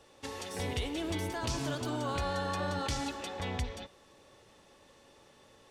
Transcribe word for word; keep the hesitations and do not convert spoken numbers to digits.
Сиреневым стал тротуар.